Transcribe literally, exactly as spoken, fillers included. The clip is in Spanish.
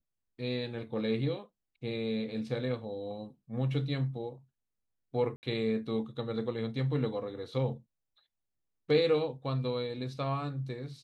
en el colegio que él se alejó mucho tiempo porque tuvo que cambiar de colegio un tiempo y luego regresó. Pero cuando él estaba antes,